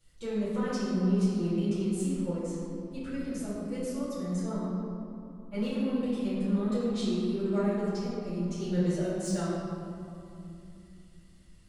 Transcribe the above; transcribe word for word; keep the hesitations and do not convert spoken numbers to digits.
During the fighting in the Mutiny of Indian seaports, he proved himself a good swordsman as well. And even when he became commander-in-chief, he would ride with a tent-pegging team of his own staff.